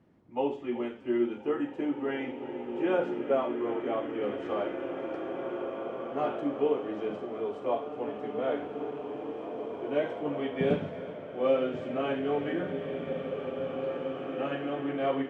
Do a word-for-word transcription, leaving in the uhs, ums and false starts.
Mostly went through. The thirty-two grain just about broke out the other side. Not too bullet resistant with those stock twenty-two mag. The next one we did was nine millimeter. nine millimeter. Now we